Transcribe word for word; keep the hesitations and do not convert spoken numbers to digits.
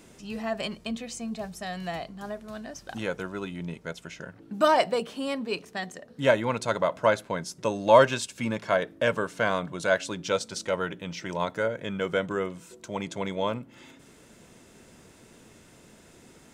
You have an interesting gemstone that not everyone knows about. Yeah, they're really unique, that's for sure. But they can be expensive. Yeah, you want to talk about price points. The largest phenakite ever found was actually just discovered in Sri Lanka in November of twenty twenty-one.